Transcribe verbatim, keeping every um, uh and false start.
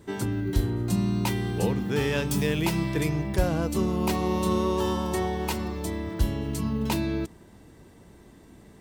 bordean el intrincado